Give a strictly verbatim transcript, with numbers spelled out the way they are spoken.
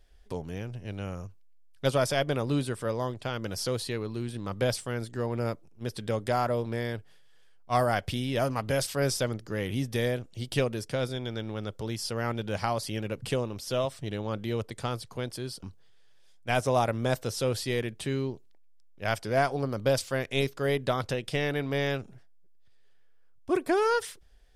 man. And uh, that's why I say I've been a loser for a long time, been associated with losing. My best friends growing up, Mister Delgado, man, R I P That was my best friend, seventh grade. He's dead. He killed his cousin, and then when the police surrounded the house, he ended up killing himself. He didn't want to deal with the consequences. That's a lot of meth associated, too. After that one, my best friend, eighth grade, Dante Cannon, man. Put a cuff.